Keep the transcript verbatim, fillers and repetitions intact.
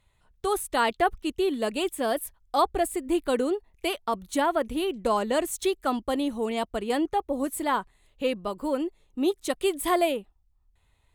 तो स्टार्टअप किती लगेचच अप्रसिद्धीकडून ते अब्जावधी डॉलर्सची कंपनी होण्यापर्यंत पोहोचला हे बघून मी चकित झाले.